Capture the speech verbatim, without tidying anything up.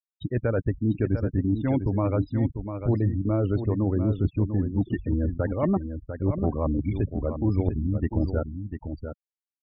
qui est à la technique de cette émission, Thomas Racine, pour les images sur nos réseaux sociaux Facebook et Instagram. Le programme du festival aujourd'hui, des concerts, des concerts.